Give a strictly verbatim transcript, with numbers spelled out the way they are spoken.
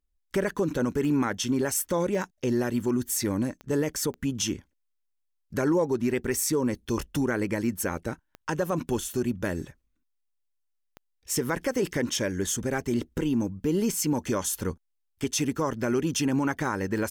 che raccontano per immagini la storia e la rivoluzione dell'ex O P G, da luogo di repressione e tortura legalizzata ad avamposto ribelle. Se varcate il cancello e superate il primo bellissimo chiostro che ci ricorda l'origine monacale della